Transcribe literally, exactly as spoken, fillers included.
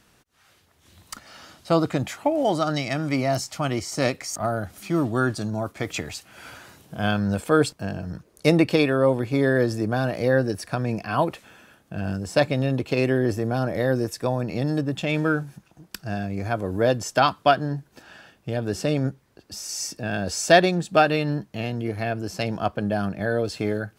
So the controls on the M V S twenty-six are fewer words and more pictures. Um, the first um, indicator over here is the amount of air that's coming out. Uh, the second indicator is the amount of air that's going into the chamber. Uh, you have a red stop button. You have the same uh, settings button, and you have the same up and down arrows here.